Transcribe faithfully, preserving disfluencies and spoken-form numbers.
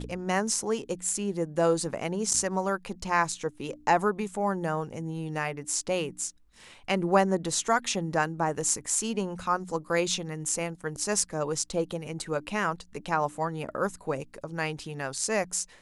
immensely exceeded those of any similar catastrophe ever before known in the United States, and when the destruction done by the succeeding conflagration in San Francisco is taken into account, the California earthquake of nineteen oh six,